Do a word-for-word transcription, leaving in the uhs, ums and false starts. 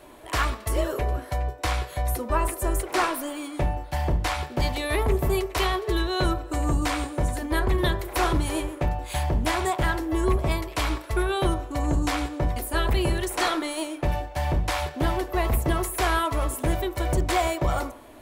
I do. So why is it so surprising? Did you really think I'd lose? And now nothing from it. Now that I'm new and improved, it's hard for you to stomach. No regrets, no sorrows, living for today. Well,